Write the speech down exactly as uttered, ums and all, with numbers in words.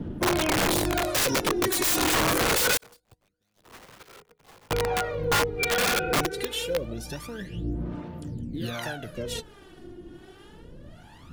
It's a good show, but it's definitely yeah. kind of depressing.